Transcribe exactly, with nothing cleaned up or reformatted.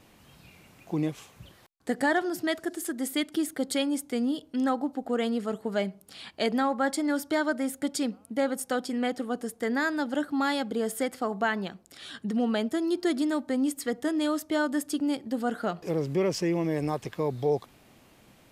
Кунев. Така равносметката са десетки изкачени стени, много покорени върхове. Една обаче не успява да изкачи – деветстотин метровата стена на връх Майя Бриасет в Албания. До момента нито един алпинист в света не е успял да стигне до върха. Разбира се, имаме една такава болка.